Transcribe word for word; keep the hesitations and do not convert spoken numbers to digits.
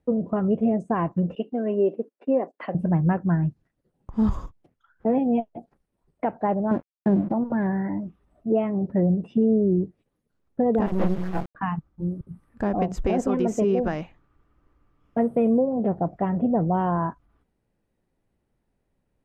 คือมีความวิทยาศาสตร์มีเทคโนโลยีที่ที่แบบทันสมัยมากมายอ๋อแล้วอย่างเงี้ยกลับกลายเป็นว่าเออต้องมาแย่งพื้นที่เพื่อดันกลายเป็นสะพานกลายเป็น ออกแล้ว Space ทีเนี้ยมันไป Odyssey มุ่งไปมันไปมุ่งเกี่ยวกับการที่แบบว่า